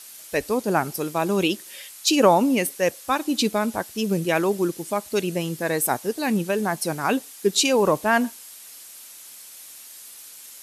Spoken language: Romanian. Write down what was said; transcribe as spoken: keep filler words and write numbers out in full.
Pe tot lanțul valoric, CIROM este participant activ în dialogul cu factorii de interes atât la nivel național cât și european